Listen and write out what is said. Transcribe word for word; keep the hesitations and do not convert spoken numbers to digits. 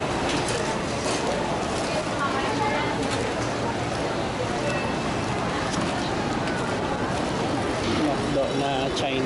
McDo na China.